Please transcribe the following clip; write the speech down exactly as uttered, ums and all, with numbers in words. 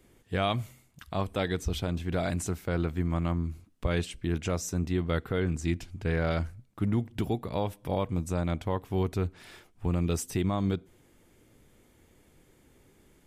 Ja, auch da gibt es wahrscheinlich wieder Einzelfälle, wie man am Beispiel Justin Deal bei Köln sieht, der ja genug Druck aufbaut mit seiner Torquote, wo dann das Thema mit